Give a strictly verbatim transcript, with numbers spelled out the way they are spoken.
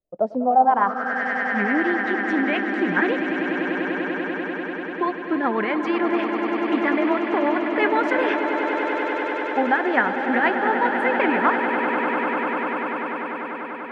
お年頃ならユーリーキッチンで決まり。ポップなオレンジ色で見た目もとってもおしゃれ。お鍋やフライパンもついてるよ。